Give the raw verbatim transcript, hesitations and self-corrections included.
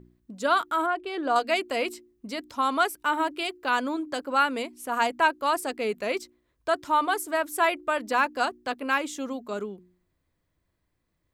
जँ अहाँकेँ लगैत अछि जे थॉमस अहाँकेँ कानून तकबामे सहायता कऽ सकैत अछि तँ थॉमस वेबसाइट पर जा कऽ तकनाइ शुरू करू।